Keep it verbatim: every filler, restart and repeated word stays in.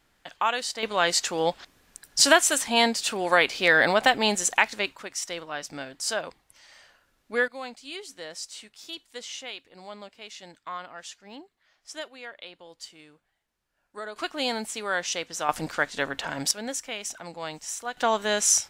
an auto stabilize tool. So that's this hand tool right here, and what that means is activate quick stabilize mode. So we're going to use this to keep this shape in one location on our screen so that we are able to roto quickly and then see where our shape is off and correct it over time. So in this case, I'm going to select all of this,